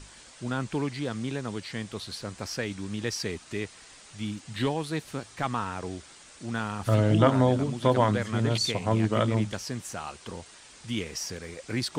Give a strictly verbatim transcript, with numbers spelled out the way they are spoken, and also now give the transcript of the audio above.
un'antologia millenovecentosessantasei duemilasette di Joseph Kamaru, una figura eh, della musica moderna del Kenya che merita senz'altro di essere riscoperta.